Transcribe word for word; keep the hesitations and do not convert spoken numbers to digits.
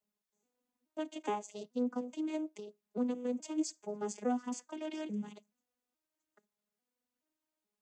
Casi incontinente, una mancha de espumas rojas coloreó el mar.